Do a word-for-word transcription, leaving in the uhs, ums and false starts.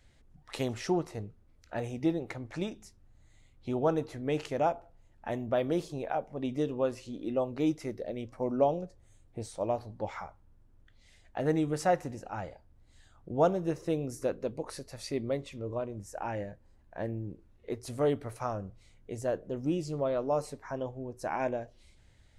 became shortened and he didn't complete, he wanted to make it up, and by making it up, what he did was he elongated and he prolonged his Salat al-Duha. And then he recited his ayah. One of the things that the books of tafsir mention regarding this ayah, and it's very profound, is that the reason why Allah subhanahu wa ta'ala